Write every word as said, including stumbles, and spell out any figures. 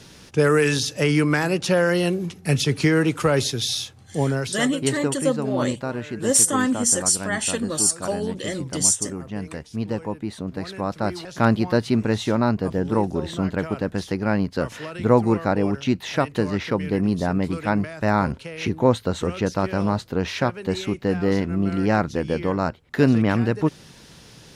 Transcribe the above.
There is a humanitarian and security crisis on our side. Then he turned to the boy. This time his expression was cold and distant. Mii de copii sunt exploatați. Cantități impresionante de droguri sunt trecute peste graniță, droguri care ucid șaptezeci și opt de mii de americani pe an și costă societatea noastră șapte sute de miliarde de dolari. Când mi-am depus